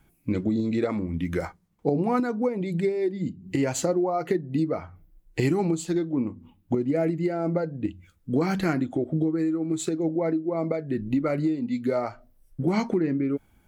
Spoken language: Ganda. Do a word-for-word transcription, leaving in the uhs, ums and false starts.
ne guyingira mu ndiga. Omwana gw'endiga eri eyasalwako eddiba era omusege guno gwe lyali lyambadde gwatandika okugoberera omusege ogwali gwambadde eddiba ly'endiga. Gwakulembera